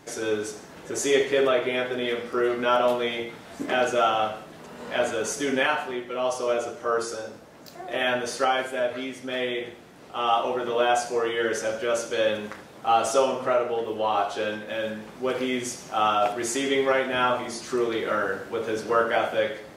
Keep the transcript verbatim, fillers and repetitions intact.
To see a kid like Anthony improve not only as a, as a student athlete but also as a person. And the strides that he's made uh, over the last four years have just been uh, so incredible to watch. And, and what he's uh, receiving right now, he's truly earned with his work ethic